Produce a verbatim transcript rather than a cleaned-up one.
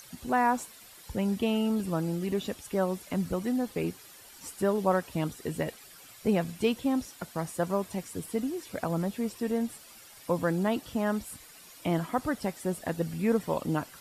blast, playing games, learning leadership skills, and building their faith, Stillwater Camps is it. They have day camps across several Texas cities for elementary students, overnight camps, and Harper, Texas at the beautiful Nut